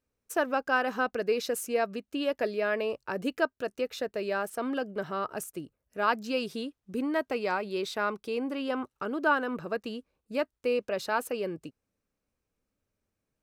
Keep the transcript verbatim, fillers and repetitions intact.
सर्वकारः प्रदेशस्य वित्तीयकल्याणे अधिकप्रत्यक्षतया संलग्नः अस्ति, राज्यैः भिन्नतया येषां केन्द्रीयम् अनुदानं भवति यत् ते प्रशासयन्ति।